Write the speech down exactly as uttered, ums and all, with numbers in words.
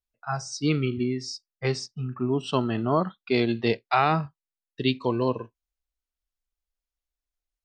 A similis es incluso menor que el de A tricolor.